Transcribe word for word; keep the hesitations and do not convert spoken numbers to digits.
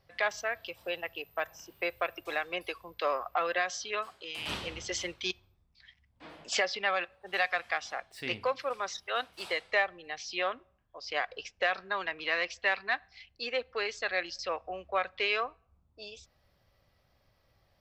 casa, que fue en la que participé particularmente junto a Horacio, eh, en ese sentido, se hace una evaluación de la carcasa, sí. de conformación y determinación, o sea, externa, una mirada externa, y después se realizó un cuarteo y